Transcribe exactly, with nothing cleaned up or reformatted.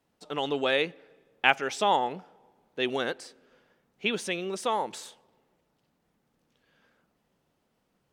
And on the way, after a song, they went. He was singing the Psalms.